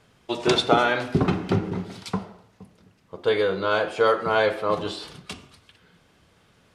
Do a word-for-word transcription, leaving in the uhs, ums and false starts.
This time, I'll take a knife, sharp knife, and I'll just